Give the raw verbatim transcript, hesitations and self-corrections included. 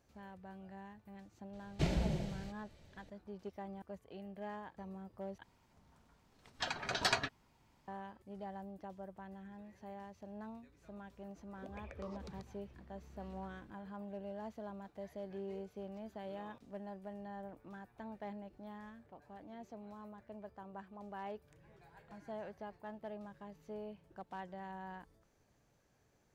Saya bangga dengan senang dan semangat atas didikannya Coach Indra sama Coach. Di dalam cabur panahan saya senang, semakin semangat. Terima kasih atas semua. Alhamdulillah selama T C di sini saya benar-benar matang tekniknya. Pokoknya semua makin bertambah membaik. Saya ucapkan terima kasih kepada